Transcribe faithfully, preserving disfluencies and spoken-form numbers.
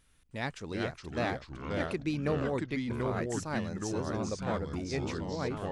Naturally, Naturally after that, after that, there could be no more dignified silences on the part of the injured wife